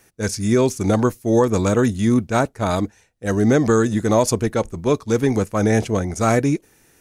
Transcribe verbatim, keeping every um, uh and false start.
That's yields, the number four, the letter U dot com. And remember, you can also pick up the book, Living with Financial Anxiety.